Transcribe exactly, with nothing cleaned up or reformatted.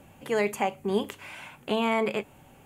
particular technique, and it